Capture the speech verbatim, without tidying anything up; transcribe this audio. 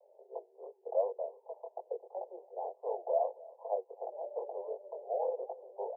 Moreover, the country's natural wealth has significantly more of the people